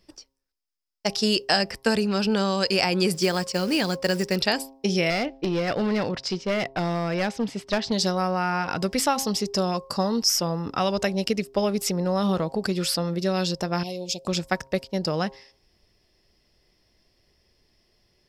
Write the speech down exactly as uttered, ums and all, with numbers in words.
Taký, ktorý možno je aj nezdielateľný, ale teraz je ten čas? Je, je, u mňa určite. Ja som si strašne želala a dopísala som si to koncom, alebo tak niekedy v polovici minulého roku, keď už som videla, že tá váha je už akože fakt pekne dole.